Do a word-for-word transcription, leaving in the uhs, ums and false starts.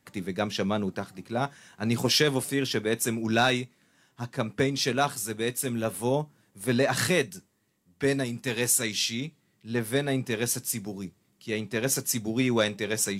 וגם שמענו אותך דקלה. אני חושב, אופיר, שבעצם אולי הקמפיין שלך זה בעצם לבוא ולאחד בין האינטרס האישי לבין האינטרס הציבורי. כי האינטרס הציבורי הוא האינטרס האישי.